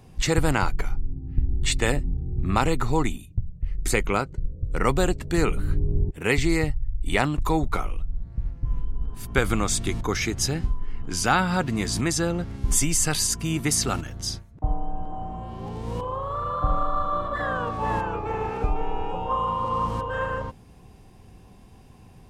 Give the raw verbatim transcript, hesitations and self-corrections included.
Červenáka. Čte Marek Holý. Překlad Robert Pilch. Režie Jan Koukal. V pevnosti Košice záhadně zmizel císařský vyslanec.